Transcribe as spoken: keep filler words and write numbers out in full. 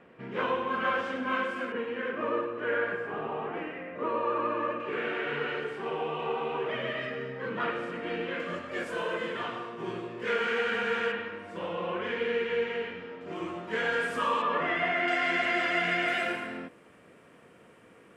영원하신 말씀 위에 굳게 서리 굳게 서리 그 말씀 위에 굳게 서리라 굳게 서리 굳게 서리